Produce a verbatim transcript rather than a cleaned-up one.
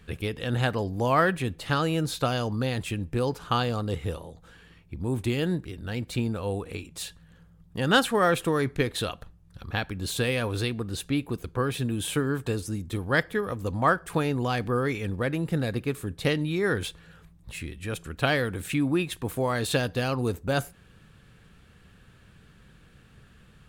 and had a large Italian-style mansion built high on a hill. He moved in in nineteen oh eight. And that's where our story picks up. I'm happy to say I was able to speak with the person who served as the director of the Mark Twain Library in Redding, Connecticut for ten years. She had just retired a few weeks before I sat down with Beth.